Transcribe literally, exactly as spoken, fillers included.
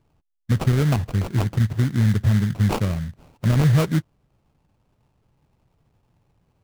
Material matters is a completely independent concern, and I may help you